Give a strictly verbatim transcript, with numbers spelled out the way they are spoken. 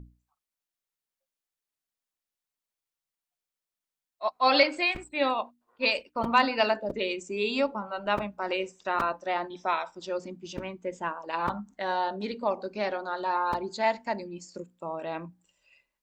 Ho, ho l'esempio che convalida la tua tesi. Io quando andavo in palestra tre anni fa, facevo semplicemente sala, eh, mi ricordo che erano alla ricerca di un istruttore.